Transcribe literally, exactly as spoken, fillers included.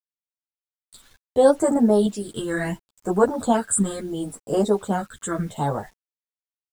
Built in the Meiji era, the wooden clock's name means "eight o'clock drum tower".